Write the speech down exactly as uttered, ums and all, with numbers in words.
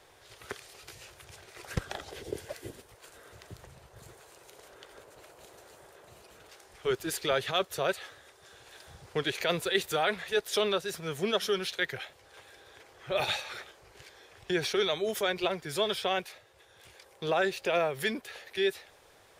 Jetzt ist gleich Halbzeit und ich kann es echt sagen, jetzt schon, das ist eine wunderschöne Strecke. Hier schön am Ufer entlang, die Sonne scheint, ein leichter Wind geht.